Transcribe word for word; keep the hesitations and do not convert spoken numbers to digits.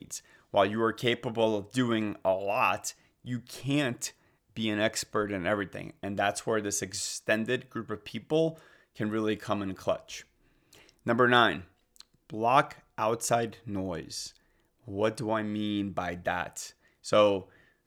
While you are capable of doing a lot, you can't be an expert in everything. And that's where this extended group of people can really come in clutch. Number nine, block outside noise. What do I mean by that? So